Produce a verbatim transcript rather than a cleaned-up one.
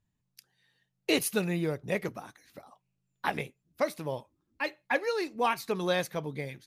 It's the New York Knickerbockers, bro. I mean, first of all, I, I really watched them the last couple games.